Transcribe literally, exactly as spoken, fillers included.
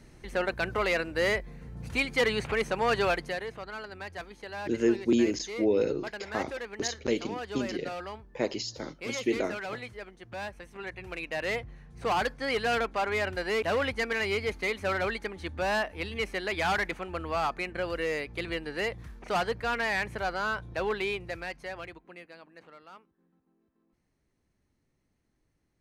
செவனோட control இறந்து steel சேர் use பண்ணி Samoa Joe அடிச்சாரு. சோ அதனால அந்த மேட்ச் அபிஷியலா டிஸ்குவாலிஃபை ஆயிடுச்சு. பட் அந்த மேட்சோட வின்னர் சமோவா ஜோ இருந்தாலும் பாகிஸ்தான் ஆஸ்திரேலியா டபிள்யூ சாம்பியன்ஷிப்பை சக்சஸ்ஃபுல்லா ரிட்டைன் பண்ணிட்டாரு. சோ அடுத்து எல்லாரோட பார்வையா இருந்தது டபிள்யூ சாம்பியனான ஏஜே ஸ்டைல்ஸ் அவரோட டபிள்யூ சாம்பியன்ஷிப்பை எல்என்எஸ்எல்ல யாரோட டிஃபெண்ட் பண்ணுவா அப்படின்ற ஒரு கேள்வி இருந்தது. சோ அதுக்கான ஆன்சரா தான் டபிள்யூ இந்த மேட்சை வடி புக் பண்ணிருக்காங்க அப்படின்னு சொல்லலாம்.